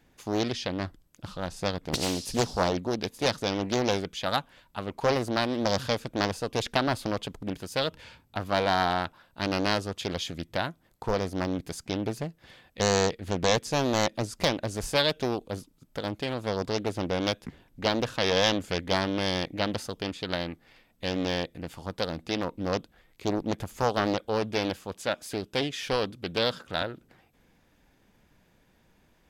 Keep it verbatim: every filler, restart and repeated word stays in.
קפואי לשנה אחרי הסרט, הם הצליחו, האיגוד הצליח, זה הם הגיעו לאיזו פשרה, אבל כל הזמן מרחפת מה לעשות, יש כמה אסונות שפוקדים את הסרט, אבל העננה הזאת של השביתה, כל הזמן מתעסקים בזה, ובעצם, אז כן, אז הסרט הוא, אז טרנטינו ורודריגז הם באמת, גם בחייהם וגם גם בסרטים שלהם, הם לפחות טרנטינו, מאוד, כאילו מטאפורה מאוד נפוצה, סרטי שוד בדרך כלל,